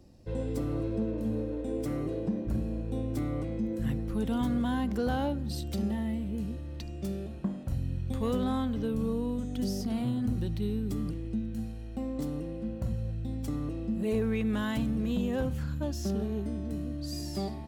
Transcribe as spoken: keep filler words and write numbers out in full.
I put on my gloves tonight, pull onto the road to San Bedou. They remind me of hustlers